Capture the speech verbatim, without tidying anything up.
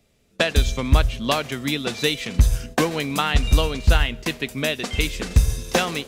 Betters for much larger realizations, growing mind-blowing scientific meditations. Tell me